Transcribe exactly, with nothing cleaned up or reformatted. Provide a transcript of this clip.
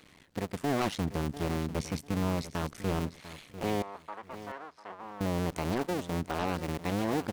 pero que fue Washington quien desestimó esta opción. Eh, Netanyahu, son palabras de Netanyahu, que